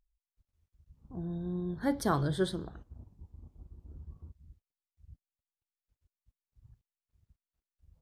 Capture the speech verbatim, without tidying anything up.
嗯，它讲的是什么？